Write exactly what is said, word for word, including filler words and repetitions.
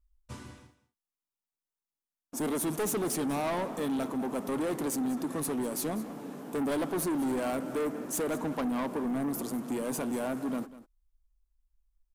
Si resulta seleccionado en la convocatoria de crecimiento y consolidación, tendrá la posibilidad de ser acompañado por una de nuestras entidades aliadas durante